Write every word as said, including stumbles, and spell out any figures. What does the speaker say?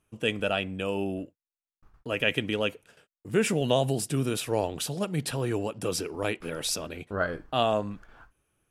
something that I know, like I can be like, visual novels do this wrong, so let me tell you what does it right there, Sonny. Right. Um,